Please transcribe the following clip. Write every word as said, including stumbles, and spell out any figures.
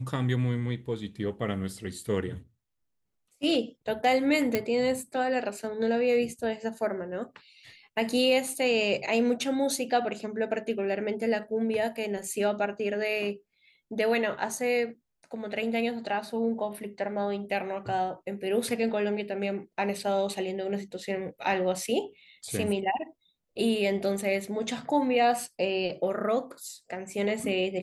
cambio muy, muy positivo para nuestra historia. Sí, totalmente, tienes toda la razón, no lo había visto de esa forma, ¿no? Aquí este, hay mucha música, por ejemplo, particularmente la cumbia, que nació a partir de, de, bueno, hace como treinta años atrás hubo un conflicto armado interno acá en Perú. Sé que en Colombia también han estado saliendo de una situación algo así, Sí, similar. Y entonces muchas cumbias eh, o rocks, canciones de, de